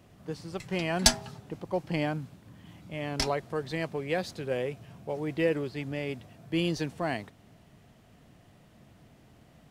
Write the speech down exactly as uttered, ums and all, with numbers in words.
This is a pan, typical pan, and like for example yesterday what we did was we made beans and frank.